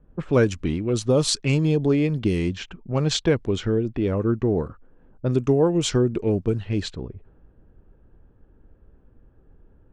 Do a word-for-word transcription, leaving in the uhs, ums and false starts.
Fledgeby was thus amiably engaged when a step was heard at the outer door, and the door was heard to open hastily.